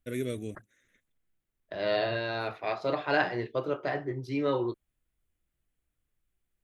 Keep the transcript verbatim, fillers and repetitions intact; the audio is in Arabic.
انا بجيبها جون. آه فصراحه لا، يعني الفتره بتاعت بنزيما